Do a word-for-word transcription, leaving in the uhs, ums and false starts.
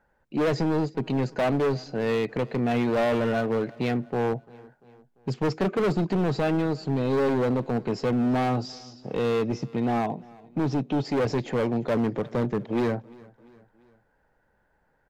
ir haciendo esos pequeños cambios, eh, creo que me ha ayudado a lo largo del tiempo. Después creo que los últimos años me ha ido ayudando como que a ser más eh, disciplinado. No sé tú si has hecho algún cambio importante en tu vida.